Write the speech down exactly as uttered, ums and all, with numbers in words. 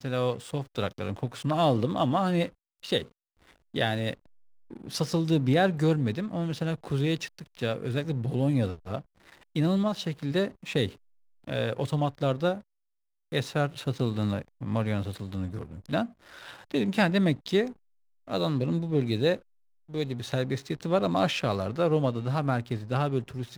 Mesela o soft drug'ların kokusunu aldım ama hani şey yani satıldığı bir yer görmedim ama mesela kuzeye çıktıkça özellikle Bolonya'da inanılmaz şekilde şey e, otomatlarda esrar satıldığını, marihuana satıldığını gördüm falan. Dedim ki demek ki adamların bu bölgede böyle bir serbestiyeti var ama aşağılarda Roma'da daha merkezi, daha böyle turistik